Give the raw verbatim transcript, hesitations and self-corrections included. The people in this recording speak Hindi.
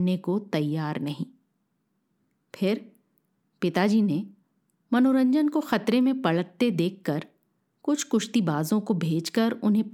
ने को तैयार नहीं। फिर पिताजी ने मनोरंजन को खतरे में पड़ते देखकर कुछ कुश्तीबाजों को भेजकर उन्हें